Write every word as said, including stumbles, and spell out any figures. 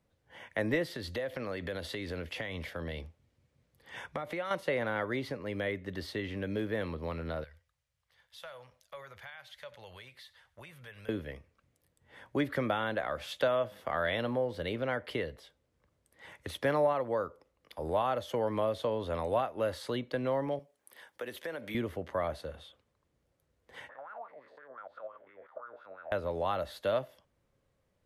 And this has definitely been a season of change for me. My fiance and I recently made the decision to move in with one another. So, over the past couple of weeks, we've been moving. We've combined our stuff, our animals, and even our kids. It's been a lot of work, a lot of sore muscles, and a lot less sleep than normal, but it's been a beautiful process. Has a lot of stuff.